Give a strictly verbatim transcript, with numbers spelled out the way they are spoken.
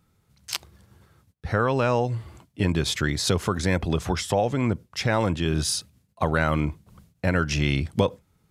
Parallel industries. So, for example, if we're solving the challenges around energy, well,